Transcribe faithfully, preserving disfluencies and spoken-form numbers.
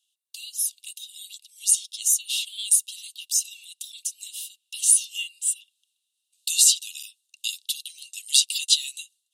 deux cent quatre-vingt-huit musique et ce chant inspiré du psaume trente-neuf, Pacienza. De ci, de là, un tour du monde des musiques chrétiennes,